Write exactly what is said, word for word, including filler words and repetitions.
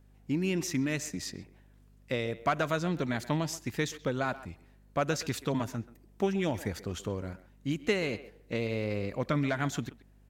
είναι η ενσυναίσθηση. Ε, πάντα βάζαμε τον εαυτό μας στη θέση του πελάτη. Πάντα σκεφτόμασταν πώς νιώθει αυτός τώρα. Είτε ε, όταν μιλάγαμε στο